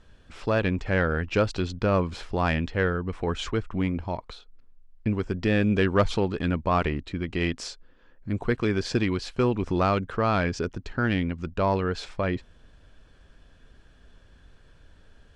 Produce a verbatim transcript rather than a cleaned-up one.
fled in terror, just as doves fly in terror before swift-winged hawks. And with a din they rustled in a body to the gates, and quickly the city was filled with loud cries at the turning of the dolorous fight.